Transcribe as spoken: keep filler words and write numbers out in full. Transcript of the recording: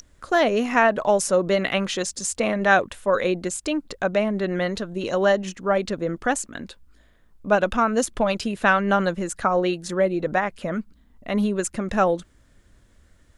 Clay had also been anxious to stand out for a distinct abandonment of the alleged right of impressment, but upon this point he found none of his colleagues ready to back him, and he was compelled